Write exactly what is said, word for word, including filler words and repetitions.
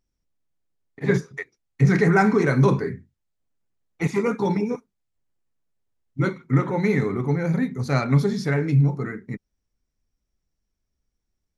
Ese es, ese que es blanco y grandote. Ese lo he comido, lo he, lo he comido, lo he comido, es rico. O sea, no sé si será el mismo, pero el-